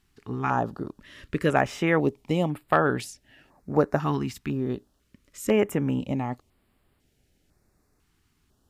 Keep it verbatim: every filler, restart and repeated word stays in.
live group, because I share with them first what the Holy Spirit said to me in our